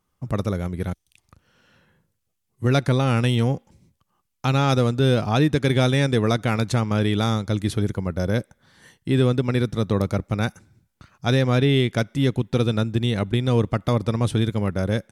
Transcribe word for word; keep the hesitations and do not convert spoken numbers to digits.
படத்தில் காமிக்கிறாங்க. விளக்கெல்லாம் அணையும். ஆனால் அதை வந்து ஆதித்த கரிகாலே அந்த விளக்கை அணைச்சா மாதிரிலாம் கல்கி சொல்லியிருக்க மாட்டார். இது வந்து மணிரத்னத்தோட கற்பனை. அதே மாதிரி கத்தியை குத்துறது நந்தினி அப்படின்னு ஒரு பட்டவர்த்தனமாக சொல்லியிருக்க மாட்டார்.